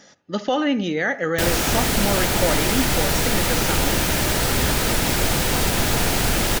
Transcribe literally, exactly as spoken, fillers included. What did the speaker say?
The following year, he released sophomore recording for Signature Sound.